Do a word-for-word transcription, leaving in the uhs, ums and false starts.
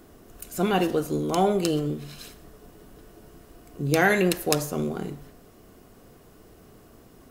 Somebody was longing, yearning for someone.